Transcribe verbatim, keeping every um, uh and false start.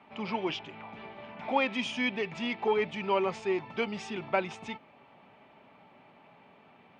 toujours rejeté. Corée du Sud dit Corée du Nord lancé deux missiles balistiques